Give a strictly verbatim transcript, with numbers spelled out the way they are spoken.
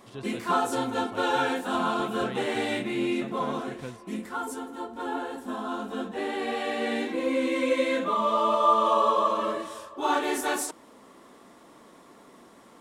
Because of the birth of the baby boy. Because of the birth of the baby boy. What is that?